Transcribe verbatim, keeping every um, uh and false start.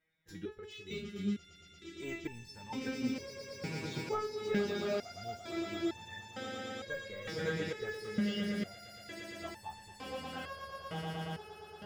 i due precedenti e pensano che questo qua sia molto facile perché è il terzo